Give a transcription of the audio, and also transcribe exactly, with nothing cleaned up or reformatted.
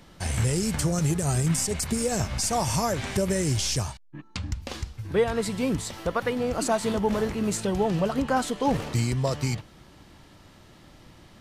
May twenty-ninth, six p m sa Heart of Asia. Bayaan si James. Napatay niya yung assassin na bumaril kay Mister Wong. Malaking kaso to. Di mati